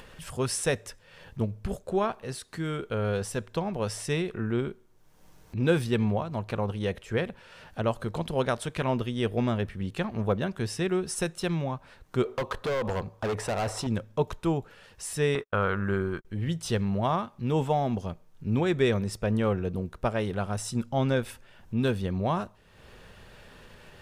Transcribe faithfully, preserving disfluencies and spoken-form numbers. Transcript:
chiffre sept. Donc pourquoi est-ce que euh, septembre, c'est le neuvième mois dans le calendrier actuel, alors que quand on regarde ce calendrier romain républicain, on voit bien que c'est le septième mois, que octobre, avec sa racine octo, c'est euh, le huitième mois, novembre, nueve en espagnol, donc pareil, la racine en neuf, neuvième mois.